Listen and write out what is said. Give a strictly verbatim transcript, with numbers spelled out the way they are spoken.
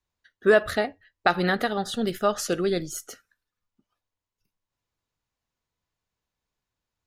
Peu après, par une intervention des forces loyalistes.